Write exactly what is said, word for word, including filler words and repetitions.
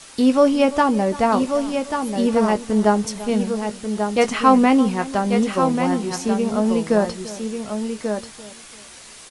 Evil he had done, no doubt. Evil he had done, no evil doubt. had been done to him. Evil had been done Yet to how him. many have done Yet evil how many while receiving only good. Receiving only good.